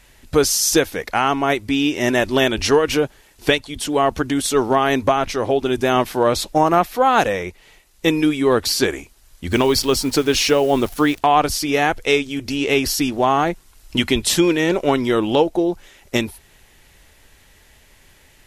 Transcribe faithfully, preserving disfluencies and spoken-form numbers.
Pacific. I might be in Atlanta, Georgia. Thank you to our producer, Ryan Botcher, holding it down for us on our Friday in New York City. You can always listen to this show on the free Odyssey app, A U D A C Y. You can tune in on your local and